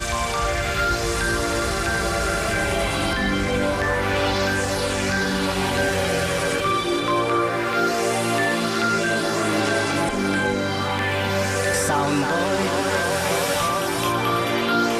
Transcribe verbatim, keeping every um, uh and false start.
Soundboy.